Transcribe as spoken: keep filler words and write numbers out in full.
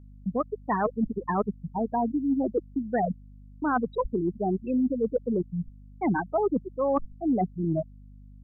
Put the cow into the outer sty by giving her bits of bread, while the chickadees went in to look at the litter. Then I bolted the door and left them there.